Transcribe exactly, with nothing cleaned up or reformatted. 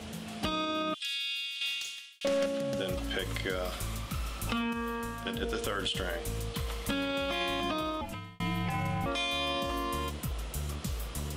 Then pick, uh, then hit the third string.